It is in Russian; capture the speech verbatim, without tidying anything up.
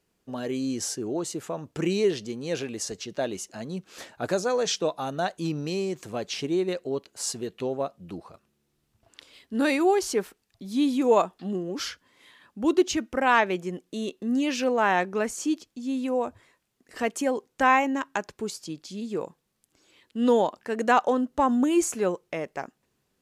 Марии с Иосифом, прежде нежели сочетались они, оказалось, что она имеет в чреве от Святого Духа. Но Иосиф, ее муж, будучи праведен и не желая огласить ее, хотел тайно отпустить ее. Но когда он помыслил это,